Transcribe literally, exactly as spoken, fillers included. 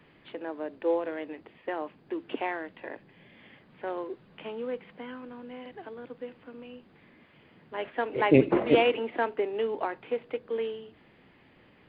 of a daughter in itself through character. So can you expound on that a little bit for me? Like some, like creating something new artistically,